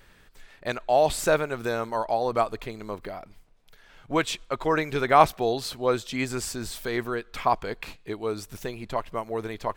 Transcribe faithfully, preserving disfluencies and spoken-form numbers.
And all seven of them are all about the kingdom of God, which, according to the Gospels, was Jesus' favorite topic. It was the thing he talked about more than he talked